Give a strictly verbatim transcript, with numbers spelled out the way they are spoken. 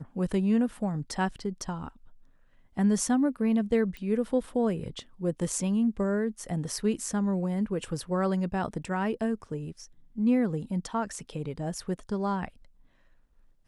with a uniform tufted top, and the summer green of their beautiful foliage, with the singing birds and the sweet summer wind which was whirling about the dry oak leaves, nearly intoxicated us with delight.